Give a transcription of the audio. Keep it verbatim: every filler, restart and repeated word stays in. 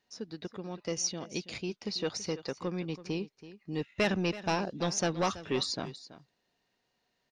de documentation écrite sur cette communauté ne permet pas d'en savoir plus.